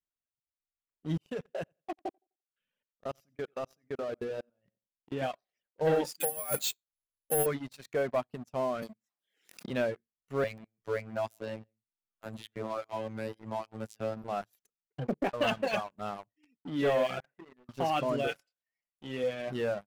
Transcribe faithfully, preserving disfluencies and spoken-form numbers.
Yeah, that's a good. That's a good idea. Yeah, or or or you just go back in time. You know, bring bring nothing, and just be like, "Oh mate, you might want to turn left around about now." Yeah, so, hard left. Of, yeah, yeah.